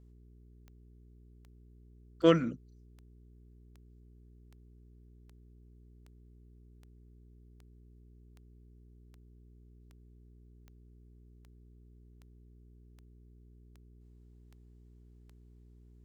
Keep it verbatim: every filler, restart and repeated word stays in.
كله.